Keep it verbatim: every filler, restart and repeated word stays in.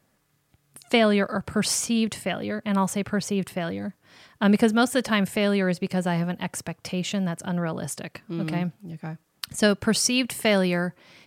failure or perceived failure, and I'll say perceived failure, um, because most of the time failure is because I have an expectation that's unrealistic, mm-hmm. okay? Okay. So perceived failure